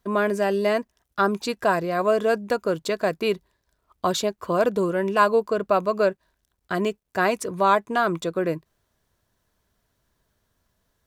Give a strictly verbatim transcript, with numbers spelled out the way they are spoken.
निर्माण जाल्ल्यान आमची कार्यावळ रद्द करचेखातीर अशें खर धोरण लागू करपाबगर आनीक कांयच वाट ना आमचेकडेन.